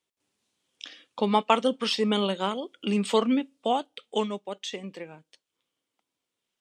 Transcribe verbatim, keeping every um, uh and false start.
Com a part del procediment legal, l'informe pot o no pot ser entregat.